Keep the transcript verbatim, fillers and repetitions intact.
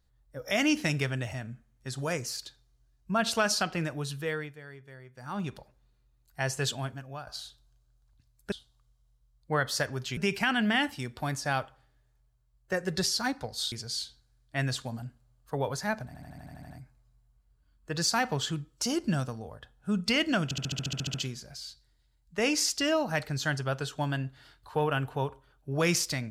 Anything given to him is waste, much less something that was very, very, very valuable, as this ointment was. We're upset with Jesus. The account in Matthew points out that the disciples, Jesus and this woman, for what was happening. The disciples who did know the Lord, who did know Jesus, they still had concerns about this woman, quote unquote, wasting